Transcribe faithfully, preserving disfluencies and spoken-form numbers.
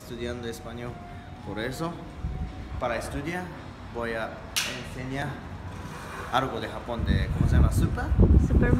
estudiando español. Por eso, para estudiar, voy a enseñar algo de Japón, de, ¿cómo se llama? Super. Super.